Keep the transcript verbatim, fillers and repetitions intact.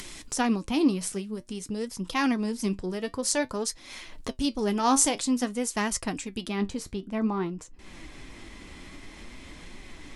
Simultaneously with these moves and counter-moves in political circles, the people in all sections of this vast country began to speak their minds.